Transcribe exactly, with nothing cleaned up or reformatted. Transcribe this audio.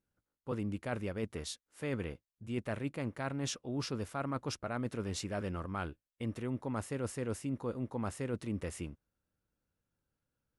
Pode indicar diabetes, febre, dieta rica en carnes ou uso de fármacos parámetro densidade normal, entre un coma cero cero cinco e un coma cero trinta e cinco.